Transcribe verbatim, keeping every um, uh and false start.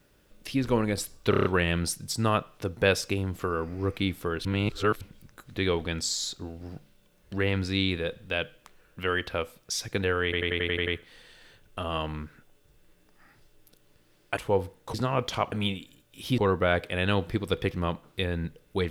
He's going against the Rams. It's not the best game for a rookie first me to go against Ramsey. That that very tough secondary. Um, at twelve, he's not a top. I mean, he's quarterback, and I know people that picked him up in wait